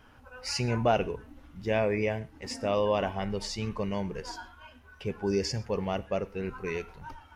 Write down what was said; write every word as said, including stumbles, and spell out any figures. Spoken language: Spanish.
Sin embargo, ya habían estado barajando cinco nombres que pudiesen formar parte del proyecto.